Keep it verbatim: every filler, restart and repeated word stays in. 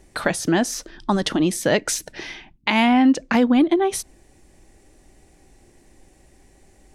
Christmas on the twenty-sixth. And I went and I